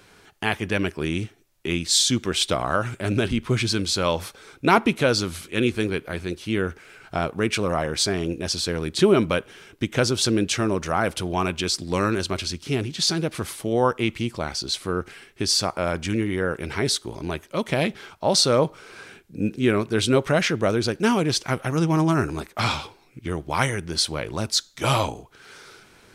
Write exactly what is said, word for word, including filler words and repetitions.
academically a superstar, and that he pushes himself, not because of anything that I think here uh, Rachel or I are saying necessarily to him, but because of some internal drive to want to just learn as much as he can. He just signed up for four A P classes for his uh, junior year in high school. I'm like, okay. Also, you know, there's no pressure, brother. He's like, no, I just, I, I really want to learn. I'm like, oh, you're wired this way. Let's go.